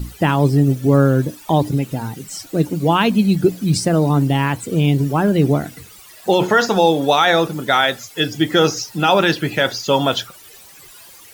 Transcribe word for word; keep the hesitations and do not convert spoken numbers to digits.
thousand word ultimate guides. Like, why did you go, you settle on that, and why do they work? Well, first of all, why ultimate guides? It's because nowadays we have so much